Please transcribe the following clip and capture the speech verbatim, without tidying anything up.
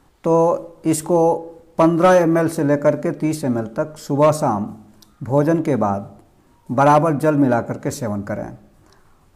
तो इसको पंद्रह एम एल से लेकर के तीस एम एल तक सुबह शाम भोजन के बाद बराबर जल मिला करके सेवन करें।